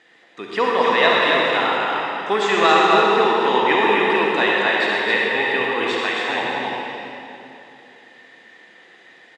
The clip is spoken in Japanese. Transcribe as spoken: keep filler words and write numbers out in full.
今日の早起きの歌、今週は東京都病院協会会長で東京都医師会顧問